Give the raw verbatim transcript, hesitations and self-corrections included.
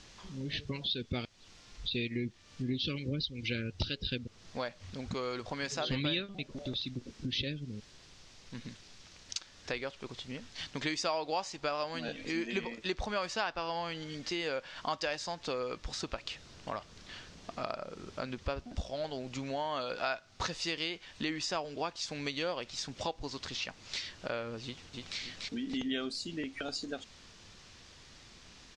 Oui, je pense pareil. C'est le le Sombra sont déjà très très bons. Ouais, donc euh, le premier ça. Ils sont meilleurs, mais coûtent aussi beaucoup plus cher. Donc... Mm-hmm. Tiger, tu peux continuer. Donc les hussards hongrois, c'est pas vraiment une... ouais, les... Les, les premiers hussards n'est pas vraiment une unité euh, intéressante euh, pour ce pack. Voilà. Euh, à ne pas prendre, ou du moins euh, à préférer les hussards hongrois qui sont meilleurs et qui sont propres aux Autrichiens. Euh, vas-y, dis. Oui, il y a aussi les cuirassiers d'archers.